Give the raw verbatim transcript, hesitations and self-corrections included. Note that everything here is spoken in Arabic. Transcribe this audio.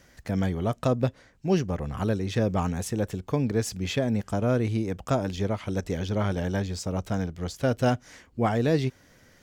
كما يلقب مجبر على الإجابة عن أسئلة الكونغرس بشأن قراره إبقاء الجراحة التي أجراها لعلاج سرطان البروستاتا وعلاج